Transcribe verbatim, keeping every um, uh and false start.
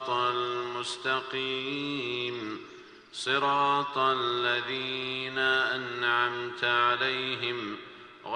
المستقيم صراط الذين أنعمت عليهم